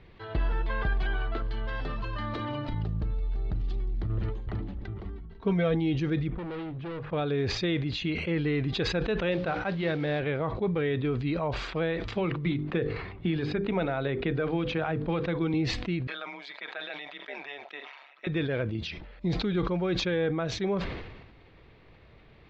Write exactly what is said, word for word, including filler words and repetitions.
Come ogni giovedì pomeriggio fra le sedici e le diciassette e trenta A D M R Rock Web Radio vi offre Folk Beat, il settimanale che dà voce ai protagonisti della musica italiana indipendente e delle radici. In studio con voi c'è Massimo